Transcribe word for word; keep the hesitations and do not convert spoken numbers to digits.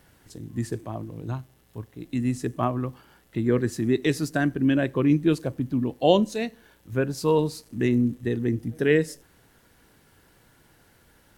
Dice Pablo, ¿verdad? Porque, y dice Pablo que yo recibí. Eso está en primera de Corintios capítulo once, versos veinte, del veintitrés